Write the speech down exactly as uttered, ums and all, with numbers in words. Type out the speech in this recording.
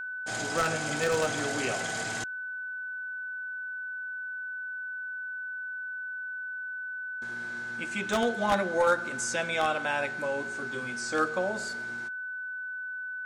You run in the middle of your wheel. If you don't want to work in semi-automatic mode for doing circles,